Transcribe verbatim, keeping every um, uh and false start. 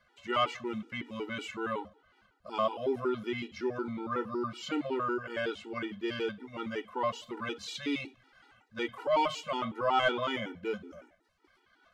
Joshua and the people of Israel uh, over the Jordan River, similar as what he did when they crossed the Red Sea. They crossed on dry land, didn't they?